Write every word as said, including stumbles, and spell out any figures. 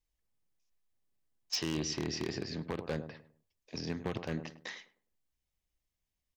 Sí, sí, sí, eso es importante. Eso es importante.